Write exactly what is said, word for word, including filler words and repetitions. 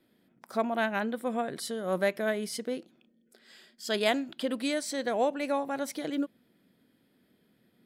kommer der renteforhøjelse, og hvad gør E C B? Så Jan, kan du give os et overblik over, hvad der sker lige nu?